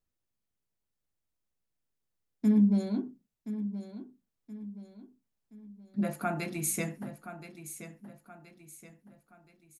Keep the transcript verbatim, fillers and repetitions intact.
Uhum, uhum, uhum, uhum. Deve ficar uma delícia, deve ficar uma delícia, deve ficar uma delícia, deve ficar uma delícia.